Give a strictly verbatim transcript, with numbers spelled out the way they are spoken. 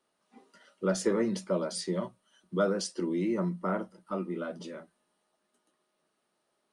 La seva instal·lació va destruir en part el vilatge.